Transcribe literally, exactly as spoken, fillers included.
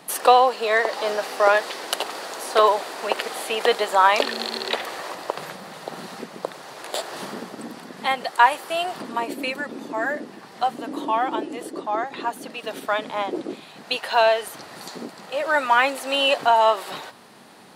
Let's go here in the front so we could see the design. And I think my favorite part of the car on this car has to be the front end, because it reminds me of